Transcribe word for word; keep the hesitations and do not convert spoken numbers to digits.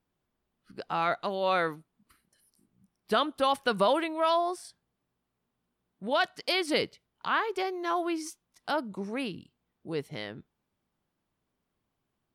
or, or dumped off the voting rolls? What is it? I didn't always agree with him.